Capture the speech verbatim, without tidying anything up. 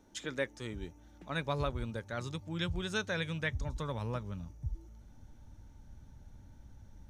পরিষ্কার দেখতে হইবে, অনেক ভালো লাগবে কিন্তু দেখতে। আর যদি পুড়ে পুড়ে যায় তাহলে কিন্তু দেখতে অতটা ভালো লাগবে না।